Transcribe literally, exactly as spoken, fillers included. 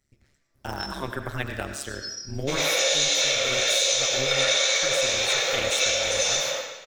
uh, hunker behind a dumpster, more into the older person face that I have.